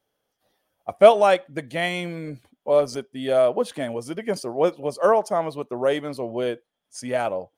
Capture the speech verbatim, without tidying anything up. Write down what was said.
I felt like the game was it the uh, which game was it against the was, was Earl Thomas with the Ravens or with Seattle?